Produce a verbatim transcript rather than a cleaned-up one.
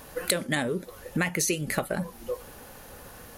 Don't know. Magazine cover.